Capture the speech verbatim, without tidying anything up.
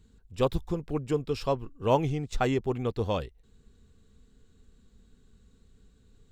যতক্ষণ পর্যন্ত সব রঙহীন ছাইয়ে পরিণত হয়